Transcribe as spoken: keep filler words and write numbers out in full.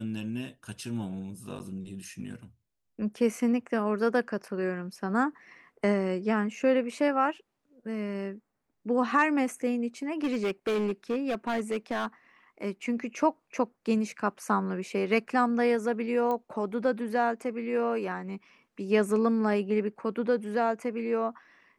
önlerini kaçırmamamız lazım diye düşünüyorum. Kesinlikle orada da katılıyorum sana. Ee, yani şöyle bir şey var. Ee, bu her mesleğin içine girecek belli ki yapay zeka. E, çünkü çok çok geniş kapsamlı bir şey. Reklamda yazabiliyor, kodu da düzeltebiliyor. Yani bir yazılımla ilgili bir kodu da düzeltebiliyor.